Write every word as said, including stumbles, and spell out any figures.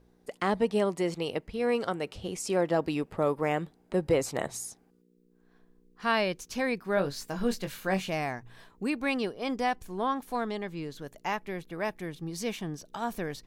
Abigail Disney appearing on the K C R W program, The Business. Hi, it's Terry Gross, the host of Fresh Air. We bring you in-depth, long-form interviews with actors, directors, musicians, authors,